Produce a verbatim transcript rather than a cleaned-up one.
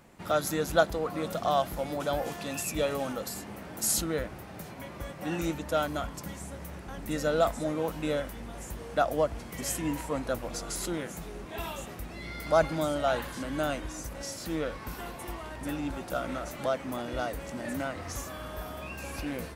Because there's a lot out there to offer more than what we can see around us. I swear. Believe it or not. There's a lot more out there than what we see in front of us. I swear. Bad man life, not nice. I swear. Believe it or not, bad man life, not nice. I swear.